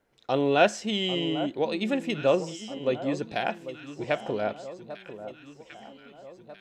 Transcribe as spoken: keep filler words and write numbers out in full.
Unless he, Unless well, even if he does, like, use a path, we have collapse.